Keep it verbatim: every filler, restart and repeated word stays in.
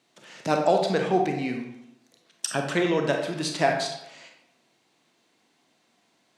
that ultimate hope in you. I pray, Lord, that through this text,